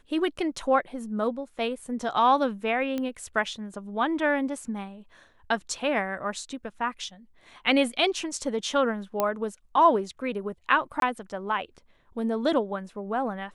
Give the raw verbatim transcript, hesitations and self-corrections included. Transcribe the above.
He would contort his mobile face into all the varying expressions of wonder and dismay, of terror or stupefaction, and his entrance to the children's ward was always greeted with outcries of delight when the little ones were well enough